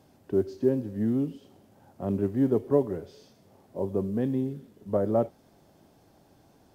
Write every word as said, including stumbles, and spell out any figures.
to exchange views and review the progress of the many bilateral